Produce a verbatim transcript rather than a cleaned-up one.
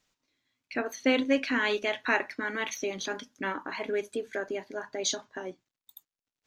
Cafodd ffyrdd eu cau ger parc Manwerthu yn Llandudno oherwydd difrod i adeiladau siopau.